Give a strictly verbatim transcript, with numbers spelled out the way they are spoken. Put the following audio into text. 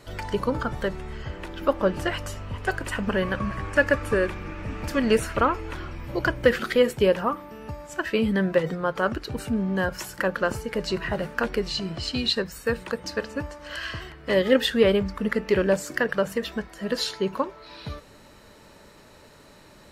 يكون كطيب الفوق والتحت حتى كتحمرينا حتى كتولي صفراء، وكطيب القياس ديالها صافي. هنا من بعد ما طابت وفي النفس كالكلاسي كتجي بحال هكا، كتجي هشيشه بزاف وكتفرتت غير بشويه عليه. تكونوا كديروا لها السكر كلاصي باش ما تهرسش ليكم.